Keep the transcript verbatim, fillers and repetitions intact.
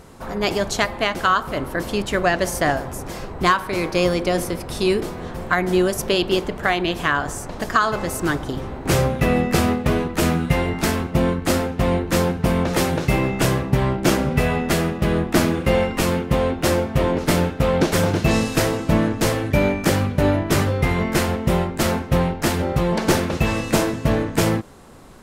and that you'll check back often for future webisodes. Now for your daily dose of cute, our newest baby at the Primate House, the Colobus monkey.